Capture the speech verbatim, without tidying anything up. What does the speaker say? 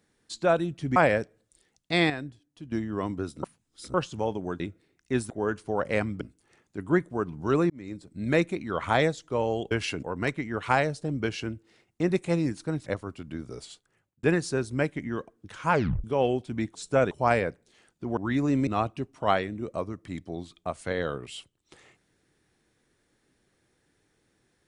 study to be quiet, and to do your own business. First of all, the word is the word for ambition. The Greek word really means make it your highest goal, or make it your highest ambition, indicating it's going to take effort to do this. Then it says make it your high goal to be study quiet. The word really means not to pry into other people's affairs.